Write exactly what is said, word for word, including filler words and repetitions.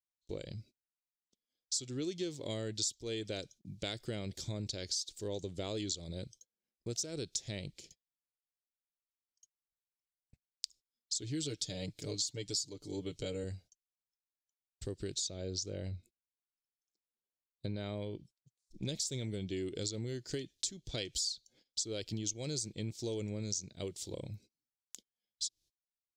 display. So to really give our display that background context for all the values on it, let's add a tank. So here's our tank. I'll just make this look a little bit better. Appropriate size there. And now, next thing I'm going to do is I'm going to create two pipes so that I can use one as an inflow and one as an outflow.